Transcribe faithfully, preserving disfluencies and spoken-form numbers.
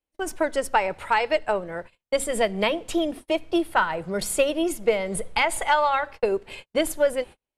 It was purchased by a private owner. This is a nineteen fifty-five Mercedes-Benz S L R coupe. This was an